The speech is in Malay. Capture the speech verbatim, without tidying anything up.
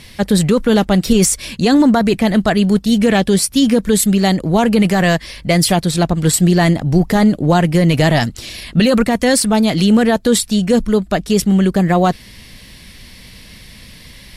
seratus dua puluh lapan kes yang membabitkan empat ribu tiga ratus tiga puluh sembilan warga negara dan seratus lapan puluh sembilan bukan warga negara. Beliau berkata sebanyak lima ratus tiga puluh empat kes memerlukan rawat